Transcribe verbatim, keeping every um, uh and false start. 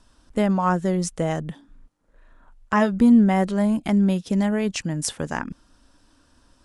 Their mother is dead. I've been meddling and making arrangements for them.